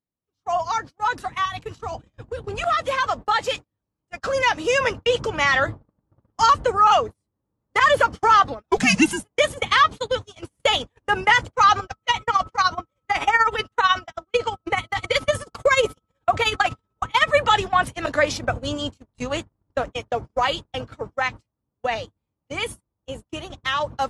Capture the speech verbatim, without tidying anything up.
Our drugs are out of control. When you have to have a budget to clean up human fecal matter off the road, that is a problem. Okay, this is this is absolutely insane. The meth problem, the fentanyl problem, the heroin problem, the illegal meth. This, this is crazy. Okay, like everybody wants immigration, but we need to do it the, the right and correct way. This is getting out of